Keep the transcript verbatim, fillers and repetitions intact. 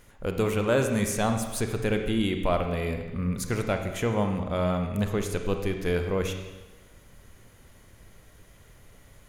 довжелезний сеанс психотерапії парної. Скажу так, якщо вам не хочеться платити гроші